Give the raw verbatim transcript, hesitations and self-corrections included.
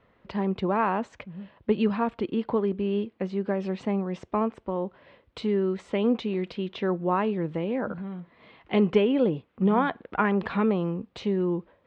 time to ask, mm-hmm. but you have to equally be, as you guys are saying, responsible to saying to your teacher why you're there. Mm-hmm. And daily, not mm-hmm. I'm coming to